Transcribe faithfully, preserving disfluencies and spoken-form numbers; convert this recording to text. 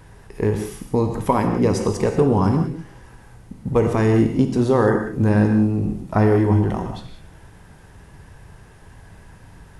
if, well, fine, yes, let's get the wine, but if I eat dessert, then I owe you one hundred dollars.